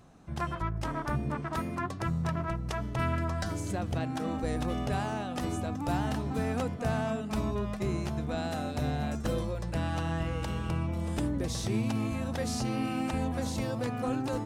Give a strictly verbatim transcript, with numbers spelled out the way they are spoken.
שבענו והותרנו, שבענו והותרנו כדבר אדוני. בשיר, בשיר, בשיר בכל תודה.